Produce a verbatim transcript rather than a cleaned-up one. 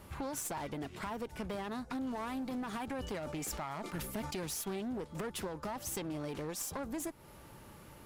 Poolside in a private cabana, unwind in the hydrotherapy spa, perfect your swing with virtual golf simulators, or visit